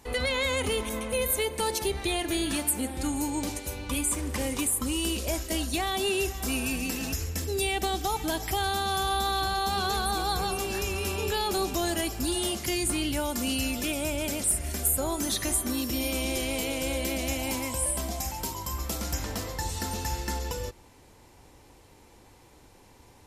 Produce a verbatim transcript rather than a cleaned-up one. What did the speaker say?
Двери и цветочки первые цветут. Песенка весны — это я и ты. Небо в облаках, голубой родник и зеленый лес, солнышко с небес.